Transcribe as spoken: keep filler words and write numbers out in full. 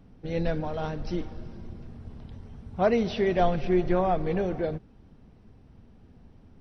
မြင်တယ်မလားကြည့်ဟောဒီရွှေတောင်ရွှေကျော်ကမင်းတို့အတွက်